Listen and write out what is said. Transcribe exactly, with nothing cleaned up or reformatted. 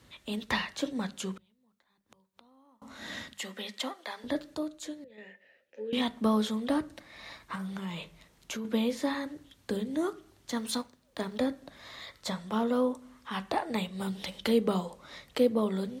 Én tả trước mặt chú bé một hạt bầu to. Chú bé chọn đám đất tốt trước nhà, vùi hạt bầu xuống đất. Hàng ngày chú bé ra tưới nước, chăm sóc đám đất. Chẳng bao lâu hạt đã nảy mầm thành cây bầu. Cây bầu lớn